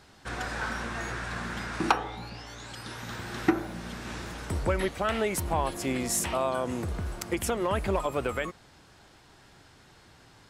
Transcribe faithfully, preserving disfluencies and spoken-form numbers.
When we plan these parties, um, it's unlike a lot of other venues.